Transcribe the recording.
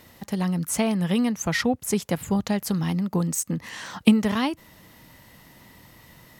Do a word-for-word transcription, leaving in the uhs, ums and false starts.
Langem zähen Ringen verschob sich der Vorteil zu meinen Gunsten. In drei